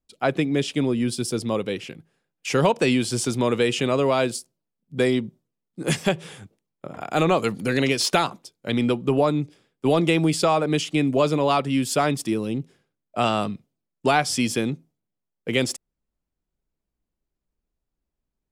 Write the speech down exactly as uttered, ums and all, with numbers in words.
I think Michigan will use this as motivation. Sure hope they use this as motivation. Otherwise, they, I don't know, they're, they're going to get stomped. I mean, the the one the one game we saw that Michigan wasn't allowed to use sign stealing um, last season against